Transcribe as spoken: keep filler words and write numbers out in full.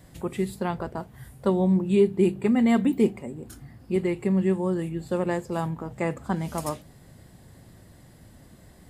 कुछ इस तरह का था। तो वो ये देख के मैंने अभी देखा है, ये ये देख के मुझे वो यूसुफ अलैहिस्सलाम का कैद खाने का वक्त